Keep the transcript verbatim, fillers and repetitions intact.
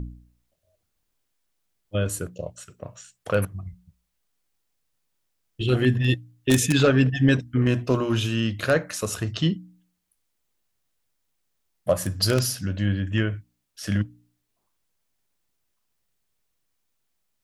Ouais, c'est tard, c'est tard. C'est très vrai. J'avais dit, et si j'avais dit myth- mythologie grecque, ça serait qui? Bah, c'est Zeus, le dieu des dieux. C'est lui.